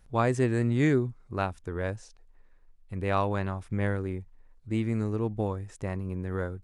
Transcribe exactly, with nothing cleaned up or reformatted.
"Wiser than you," laughed the rest, and they all went off merrily, leaving the little boy standing in the road.